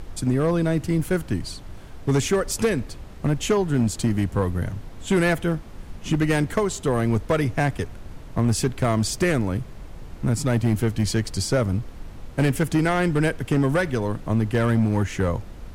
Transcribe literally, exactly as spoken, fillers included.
in the early nineteen fifties, with a short stint on a children's T V program. Soon after, she began co-starring with Buddy Hackett on the sitcom Stanley, and that's nineteen fifty-six to seven, and in fifty-nine, Burnett became a regular on The Gary Moore Show.